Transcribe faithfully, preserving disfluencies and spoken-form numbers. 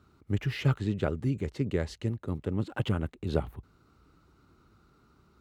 مےٚ چُھ شک ز جلدی گژھِ گیس کین قۭمتن منز اچانک اضافہٕ۔